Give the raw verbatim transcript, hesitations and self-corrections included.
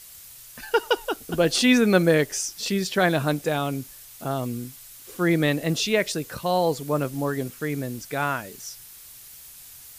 But she's in the mix. She's trying to hunt down um, Freeman, and she actually calls one of Morgan Freeman's guys